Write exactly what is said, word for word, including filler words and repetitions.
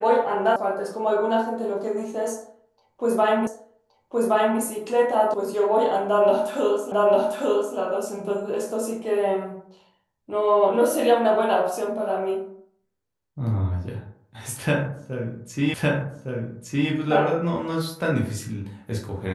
voy andando partes, como alguna gente lo que dices, pues va en, pues va en bicicleta, pues yo voy andando a todos, andando a todos lados, entonces esto sí que no, no sería una buena opción para mí. Ah, ya. Está, está bien. Sí, está, está bien. Sí, pues la verdad no, no es tan difícil escoger.